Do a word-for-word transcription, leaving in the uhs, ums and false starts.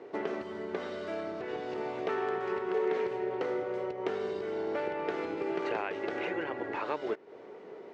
자, 이제 택을 한번 박아보겠습니다.